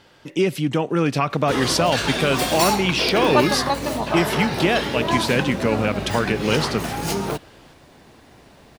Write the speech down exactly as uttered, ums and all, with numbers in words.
if you don't really talk about yourself, because on these shows, if you get, like you said, you go have a target list of